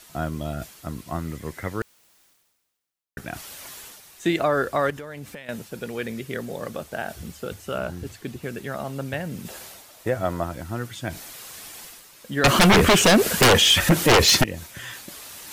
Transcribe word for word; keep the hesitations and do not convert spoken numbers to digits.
I'm uh, I'm on the recovery now. See, our our adoring fans have been waiting to hear more about that, and so it's uh mm. it's good to hear that you're on the mend. Yeah, I'm uh, one hundred percent. You're one hundred percent? Ish. Ish, yeah.